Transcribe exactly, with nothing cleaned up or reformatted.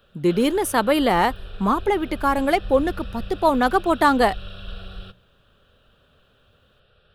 திடீர்னு சபைல மாப்பிள்ளை வீட்டுக்காரங்களே பொண்ணுக்கு பத்து பவுன் நகை போட்டாங்க.